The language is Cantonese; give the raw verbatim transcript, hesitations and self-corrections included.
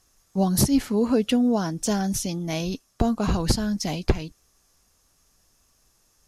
黃師傅去中環贊善你幫個後生仔睇